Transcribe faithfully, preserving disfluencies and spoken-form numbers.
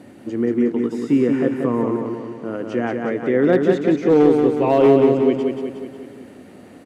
You may be able to see a headphone uh, jack right there. That just controls the volume with which